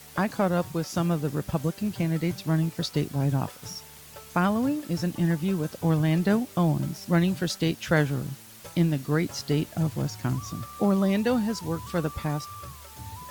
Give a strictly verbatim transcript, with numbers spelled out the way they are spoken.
I caught up with some of the Republican candidates running for statewide office. Following is an interview with Orlando Owens, running for state treasurer in the great state of Wisconsin. Orlando has worked for the past